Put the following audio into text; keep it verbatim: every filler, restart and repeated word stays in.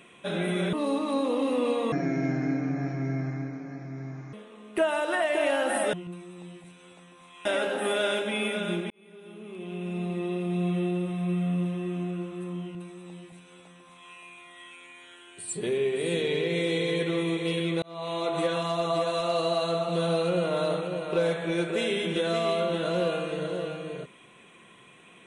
प्रकृति